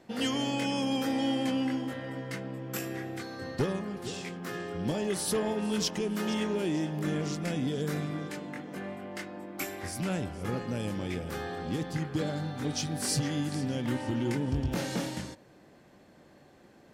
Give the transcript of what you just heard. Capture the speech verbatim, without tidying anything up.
Дочь, мое солнышко милое и нежное, знай, родная моя, я тебя очень сильно люблю.